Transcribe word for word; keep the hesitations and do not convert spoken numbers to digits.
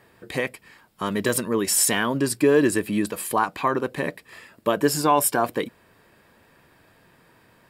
pick. Um, it doesn't really sound as good as if you use the flat part of the pick, but this is all stuff that